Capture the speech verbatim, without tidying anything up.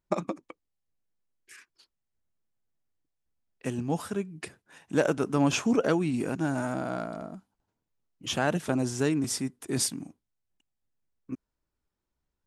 المخرج. لا، ده, ده مشهور قوي. انا مش عارف انا ازاي نسيت اسمه.